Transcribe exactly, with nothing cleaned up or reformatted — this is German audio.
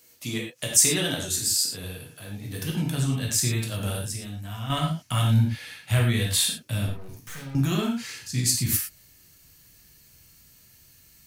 Die Erzählerin, also es ist äh, in der dritten Person erzählt, aber sehr nah an Harriet äh, Pringle. Sie ist die